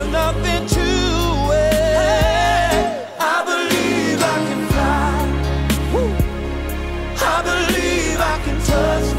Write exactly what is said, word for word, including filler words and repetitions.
nothing to it. Hey, I believe I can fly. Woo. I believe I can touch